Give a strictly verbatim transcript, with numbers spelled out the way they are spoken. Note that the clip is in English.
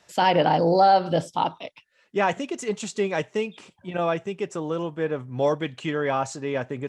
excited. I love this topic. Yeah, I think it's interesting. I think, you know, I think it's a little bit of morbid curiosity. I think it's